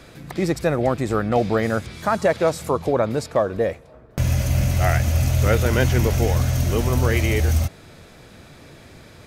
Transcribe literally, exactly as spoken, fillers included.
These extended warranties are a no-brainer. Contact us for a quote on this car today. All right, so as I mentioned before, aluminum radiator,